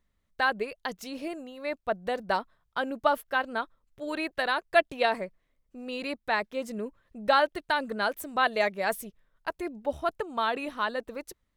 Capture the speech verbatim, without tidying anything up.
ਕੀਮਤਾਂ ਦੇ ਅਜਿਹੇ ਨੀਵੇਂ ਪੱਧਰ ਦਾ ਅਨੁਭਵ ਕਰਨਾ ਪੂਰੀ ਤਰ੍ਹਾਂ ਘਟੀਆ ਹੈ। ਮੇਰੇ ਪੈਕੇਜ ਨੂੰ ਗਲਤ ਢੰਗ ਨਾਲ ਸੰਭਾਲਿਆ ਗਿਆ ਸੀ, ਅਤੇ ਬਹੁਤ ਮਾੜੀ ਹਾਲਤ ਵਿੱਚ